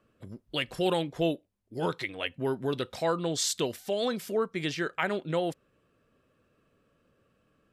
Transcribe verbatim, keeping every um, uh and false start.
like quote unquote working? Like were, were the Cardinals still falling for it? Because you're, I don't know if